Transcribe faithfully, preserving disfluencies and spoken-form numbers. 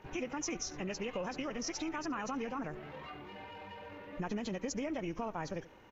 Heated front seats, and this vehicle has fewer than sixteen thousand miles on the odometer. Not to mention that this B M W qualifies for the